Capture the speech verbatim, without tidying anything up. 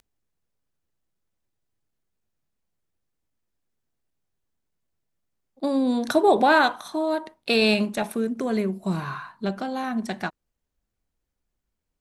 อืมเขาบอกว่าคลอดเองจะฟื้นตัวเร็วกว่าแล้วก็ร่างจะกลับ